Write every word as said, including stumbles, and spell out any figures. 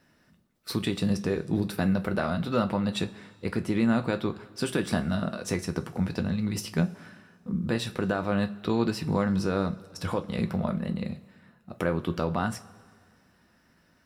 В случай, че не сте лутвен на предаването, да напомня, че Екатерина, която също е член на секцията по компютърна лингвистика, беше в предаването да си говорим за страхотния и, по мое мнение, превод от албански.